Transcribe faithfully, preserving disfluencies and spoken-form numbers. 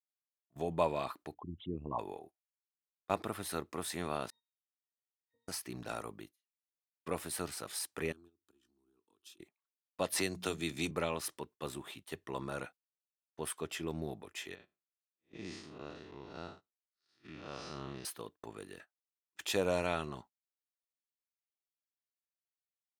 V obavách pokrutil hlavou. Pán profesor, prosím vás, čo sa s tým dá robiť? Profesor sa vzpriamil, prižmúril oči. Pacientovi vybral spod pazuchy teplomer, poskočilo mu obočie. Miesto odpovede. Včera ráno.